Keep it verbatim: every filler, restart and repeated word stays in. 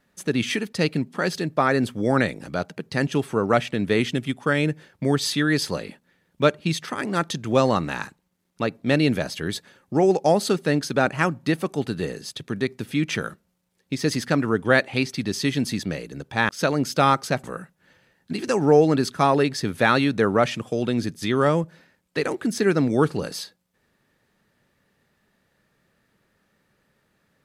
that he should have taken President Biden's warning about the potential for a Russian invasion of Ukraine more seriously. But he's trying not to dwell on that. Like many investors, Roll also thinks about how difficult it is to predict the future. He says he's come to regret hasty decisions he's made in the past, selling stocks ever. And even though Roll and his colleagues have valued their Russian holdings at zero, they don't consider them worthless.